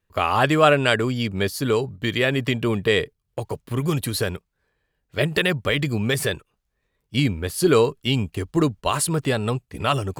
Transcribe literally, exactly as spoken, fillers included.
ఒక ఆదివారం నాడు ఈ మెస్సులో బిర్యానీ తింటూ ఉంటే ఒక పురుగును చూశాను. వెంటనే బయటికి ఉమ్మేశాను. ఈ మెస్సులో ఇంకెప్పుడూ బాస్మతి అన్నం తినాలనుకోను.